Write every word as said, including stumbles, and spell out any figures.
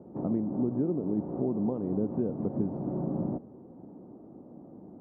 I mean, legitimately for the money, that's it, because